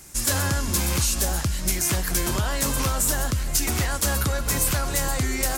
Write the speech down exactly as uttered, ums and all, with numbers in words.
Там мечта, не закрываю глаза, тебя такой представляю я.